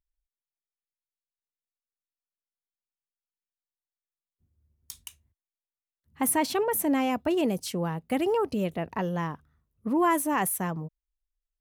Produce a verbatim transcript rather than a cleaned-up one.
Hasashen masana ya bayyana cewa garin yau da yardar Allah ruwa za a samu.